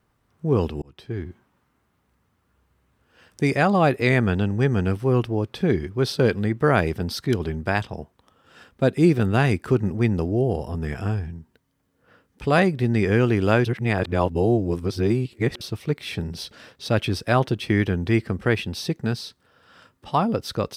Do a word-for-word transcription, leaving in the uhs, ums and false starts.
World War Two. The Allied airmen and women of World War Two were certainly brave and skilled in battle, but even they couldn't win the war on their own. Plagued in the early Lotharinadal with disease afflictions such as altitude and decompression sickness, pilots got